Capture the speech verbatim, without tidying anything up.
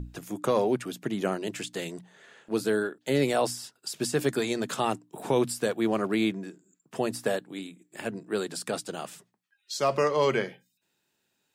to Foucault, which was pretty darn interesting. Was there anything else specifically in the Kant quotes that we want to read, points that we hadn't really discussed enough? Saper ode.